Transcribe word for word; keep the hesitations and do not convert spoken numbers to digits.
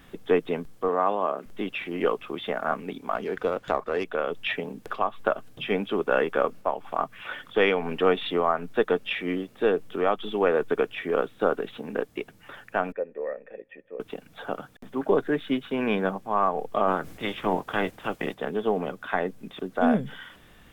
最近 Berala 地区有出现案例嘛，有一个小的一个群 cluster 群组的一个爆发，所以我们就会希望这个区，这主要就是为了这个区而设的新的点，让更多人可以去做检测。如果是西西里的话，呃，的确我可以特别讲，就是我们有开，就是在